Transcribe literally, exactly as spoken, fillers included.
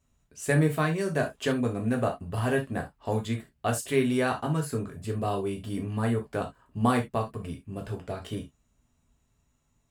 ꯁꯦꯃꯤꯐꯥꯏꯅꯦꯜꯗ ꯆꯪꯕ ꯉꯝꯅꯕ ꯚꯥꯔꯠꯅ ꯍꯧꯖꯤꯛ ꯑꯁꯇ꯭ꯔꯦꯂꯤꯌꯥ ꯑꯃꯁꯨꯡ ꯖꯤꯝꯕꯥꯕꯋꯦꯒꯤ ꯃꯥꯌꯣꯛꯇ ꯃꯥꯏꯄꯥꯛꯄꯒꯤ ꯃꯊꯧ ꯇꯥꯈꯤ꯫